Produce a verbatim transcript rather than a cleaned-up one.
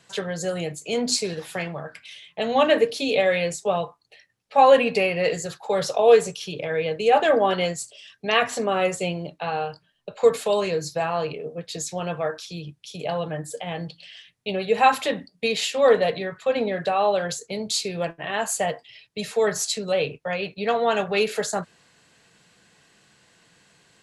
resilience into the framework. And one of the key areas, well, quality data is of course always a key area. The other one is maximizing uh, a portfolio's value, which is one of our key key elements. And you know, you have to be sure that you're putting your dollars into an asset before it's too late, right? You don't want to wait for something